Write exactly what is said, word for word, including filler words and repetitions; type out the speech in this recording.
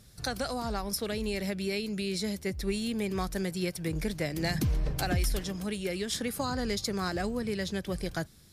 قضاء على عنصرين إرهابيين بجهة تتوي من معتمدية بن قردان. رئيس الجمهورية يشرف على الاجتماع الأول للجنة وثيقة